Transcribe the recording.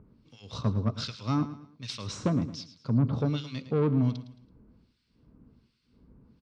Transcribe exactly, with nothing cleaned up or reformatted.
או חברה, חברה מפרסמת כמות חומר מאוד מאוד